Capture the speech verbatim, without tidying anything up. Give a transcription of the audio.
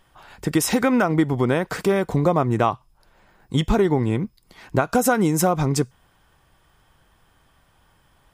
특히 세금 낭비 부분에 크게 공감합니다. 이팔일공님, 낙하산 인사 방지